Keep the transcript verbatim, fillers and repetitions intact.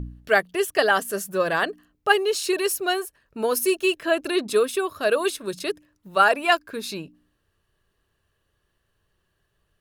Practice classes دوران پننس شرس منٛز موسیقی خٲطرٕ جوش و خروش وٕچھتھ واریاہ خوشی۔